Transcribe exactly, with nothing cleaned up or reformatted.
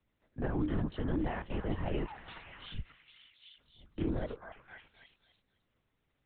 و اون همچنان در عقیده حیات این